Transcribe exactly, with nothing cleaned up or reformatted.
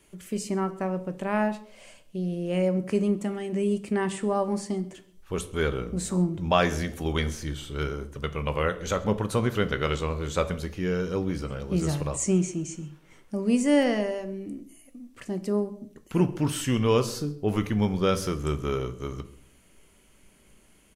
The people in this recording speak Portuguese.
profissional que estava para trás, e é um bocadinho também daí que nasce o Álbum Centro. Foste ver mais influências uh, também para Nova Iorque, já com uma produção diferente. Agora já, já temos aqui a, a Luísa, não é? A Luísa Sobral. Sim, sim, sim. A Luísa, portanto, eu... Proporcionou-se, houve aqui uma mudança de, de, de, de